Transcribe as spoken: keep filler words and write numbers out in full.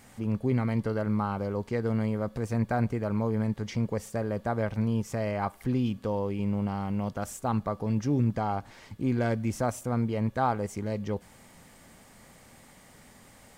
l'inquinamento del mare, lo chiedono i rappresentanti del Movimento cinque Stelle Tavernise afflito in una nota stampa congiunta. Il disastro ambientale, si legge,